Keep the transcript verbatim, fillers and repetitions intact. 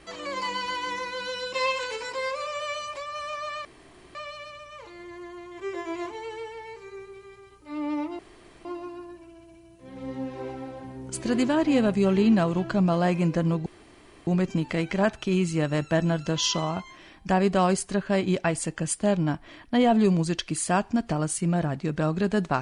Stradivarijeva violina u rukama legendarnog umetnika i kratke izjave Bernarda Shawa, Davida Oistraha i Isaaca Sterna najavljuju muzički sat na talasima Radio Beograda dva.